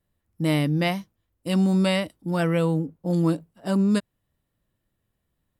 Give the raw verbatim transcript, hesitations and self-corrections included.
na-eme emume nwere onwe emume